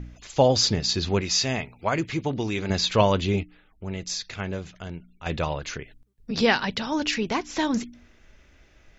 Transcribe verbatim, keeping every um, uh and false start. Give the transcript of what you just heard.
falseness is what he's saying. Why do people believe in astrology when it's kind of an idolatry? Yeah, idolatry, that sounds